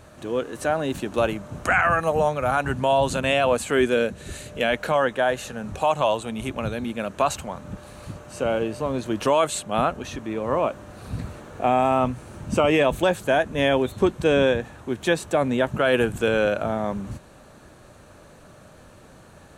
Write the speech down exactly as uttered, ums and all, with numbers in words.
Do it. It's only if you're bloody barreling along at one hundred miles an hour through the, you know, corrugation and potholes, when you hit one of them, you're going to bust one. So as long as we drive smart, we should be all right. Um, so yeah, I've left that. Now we've put the, we've just done the upgrade of the um,